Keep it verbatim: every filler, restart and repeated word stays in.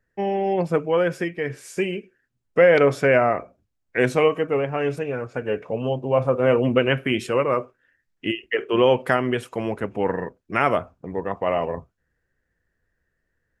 No se puede decir que sí, pero o sea, eso es lo que te deja de enseñanza, que cómo tú vas a tener un beneficio, ¿verdad? Y que tú lo cambies como que por nada, en pocas palabras.